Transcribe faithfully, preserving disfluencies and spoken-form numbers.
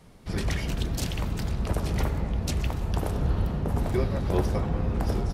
I feel like my pulse time was